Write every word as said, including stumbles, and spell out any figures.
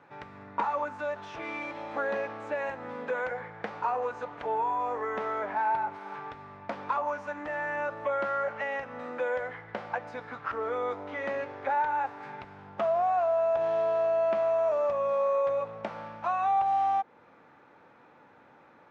I was a cheap pretender, I was a poorer half, I was a never-ender, I took a crooked path. Oh, oh.